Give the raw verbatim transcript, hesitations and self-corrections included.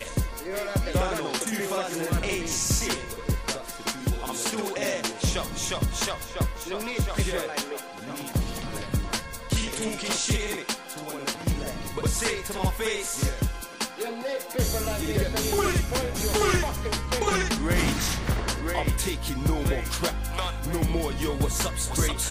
Dano two thousand eight shit. I'm still air. Shut, shut, shut, shut, shut. Keep talking shit in it, but say it to my face. Rage. I'm taking no more crap. No more, yo, what's up, straight?